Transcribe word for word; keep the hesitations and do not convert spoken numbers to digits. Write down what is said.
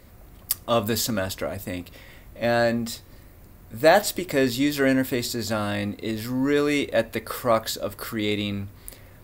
of the semester, I think. And that's because user interface design is really at the crux of creating